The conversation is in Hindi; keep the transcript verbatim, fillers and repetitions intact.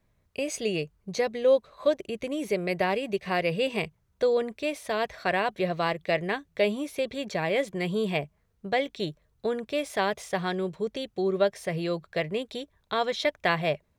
इसलिए जब लोग खुद इतनी ज़िम्मेदारी दिखा रहे हैं, तो उनके साथ खराब व्यवहार करना कहीं से भी जायज़ नहीं है, बल्कि उनके साथ सहानुभूतिपूर्वक सहयोग करने की आवश्यकता है।